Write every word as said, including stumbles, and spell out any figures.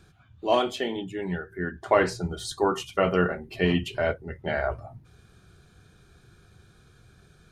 Lon Chaney Junior appeared twice in The Scorched Feather and Cage at McNab.